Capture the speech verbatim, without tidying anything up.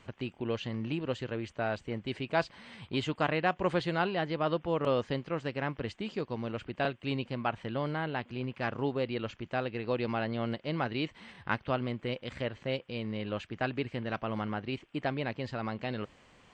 artículos en libros y revistas científicas, y su carrera profesional le ha llevado por centros de gran prestigio como el Hospital Clínic en Barcelona, la Clínica Ruber y el Hospital Gregorio Marañón en Madrid. Actualmente ejerce en el Hospital Virgen de la Paloma en Madrid y también aquí en Salamanca en el